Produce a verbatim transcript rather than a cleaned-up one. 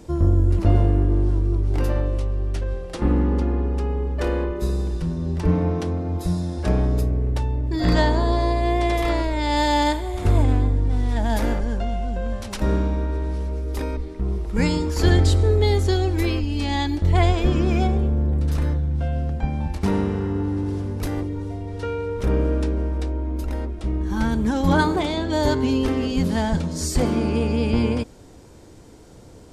Be the same.